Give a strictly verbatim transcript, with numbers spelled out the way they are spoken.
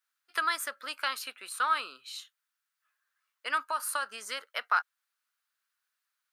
Também se aplica a instituições. Eu não posso só dizer, epá,